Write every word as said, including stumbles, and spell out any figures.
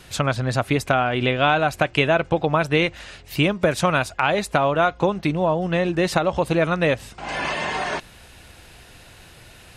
personas en esa fiesta ilegal hasta quedar poco más de cien personas. A esta hora continúa aún el desalojo. Celia Hernández.